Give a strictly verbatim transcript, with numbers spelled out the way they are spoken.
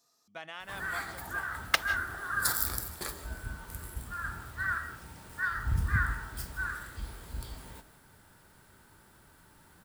Banana